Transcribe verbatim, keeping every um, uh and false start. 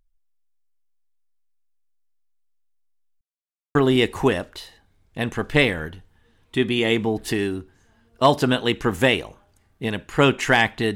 properly equipped and prepared to be able to ultimately prevail in a protracted